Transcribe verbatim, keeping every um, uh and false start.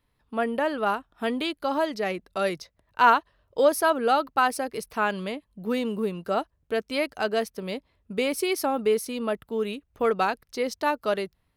मण्डल वा हण्डी कहल जाइत अछि आ ओसब लगपासक स्थानमे घूमि घूमि कऽ प्रत्येक अगस्तमे बेसीसँ बेसी मटकुरी फोड़बाक चेष्टा करैत।